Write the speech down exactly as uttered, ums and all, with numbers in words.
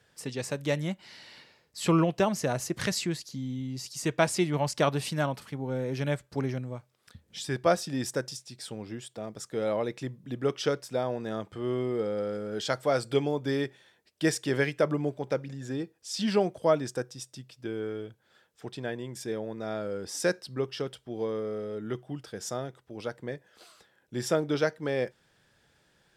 c'est déjà ça de gagner. Sur le long terme, c'est assez précieux ce qui, ce qui s'est passé durant ce quart de finale entre Fribourg et Genève pour les Genevois. Je ne sais pas si les statistiques sont justes, hein, parce que alors, avec les, les block shots, là, on est un peu euh, chaque fois à se demander qu'est-ce qui est véritablement comptabilisé. Si j'en crois les statistiques de quarante-neuf Ings, et on a euh, sept block shots pour euh, Lecoultre et cinq pour Jacquemet. Les cinq de Jacquemet,